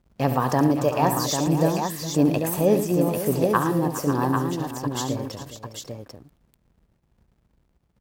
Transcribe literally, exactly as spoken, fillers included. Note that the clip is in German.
Er war damit der erste Spieler, den Excelsior für die A-Nationalmannschaft abstellte.